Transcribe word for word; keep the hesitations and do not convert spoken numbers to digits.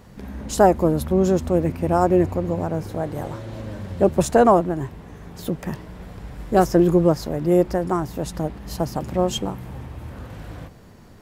Šta je ko zaslužio, što je neki radio, neko odgovara za svoje djela. Je li pošteno od mene? Super. Ja sam izgubila svoje dijete, znam sve šta sam prošla.